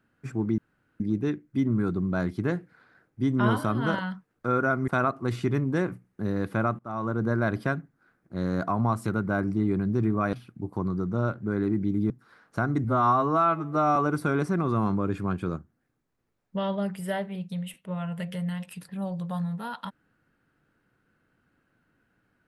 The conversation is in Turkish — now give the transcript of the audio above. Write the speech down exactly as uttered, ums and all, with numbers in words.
Bu bilgiyi de bilmiyordum belki de. Bilmiyorsam da Aa, öğrenmiş. Ferhat'la Şirin de e, Ferhat dağları delerken e, Amasya'da deldiği yönünde rivayet. Bu konuda da böyle bir bilgi. Sen bir dağlar dağları söylesene o zaman Barış Manço'dan. vallahi güzel bilgiymiş bu arada. Genel kültür oldu bana da.